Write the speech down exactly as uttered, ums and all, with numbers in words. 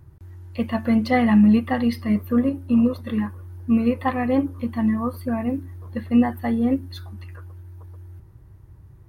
Eta pentsaera militarista itzuli industria militarraren eta negozioaren defendatzaileen eskutik.